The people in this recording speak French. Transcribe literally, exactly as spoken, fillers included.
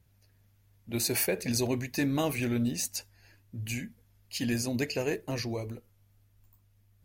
De ce fait, ils ont rebuté maints violonistes du qui les ont déclarés injouables.